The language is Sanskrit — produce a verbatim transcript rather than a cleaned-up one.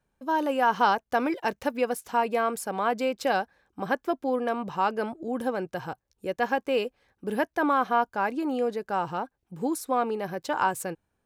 देवालयाः तमिऴ अर्थव्यवस्थायां, समाजे च महत्त्वपूर्णं भागम् ऊढवन्तः, यतः ते बृहत्तमाः कार्यनियोजकाः, भूस्वामिनः च आसन्।